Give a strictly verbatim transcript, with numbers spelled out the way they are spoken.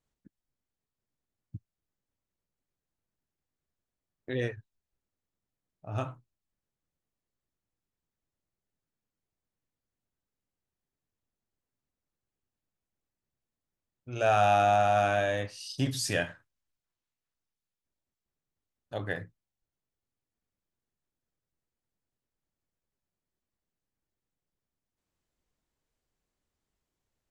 Eh, ajá. La egipcia. Ok.